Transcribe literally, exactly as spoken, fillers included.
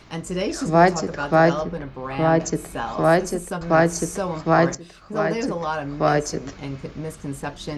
Хватит, хватит, хватит, хватит, хватит, хватит, хватит, хватит.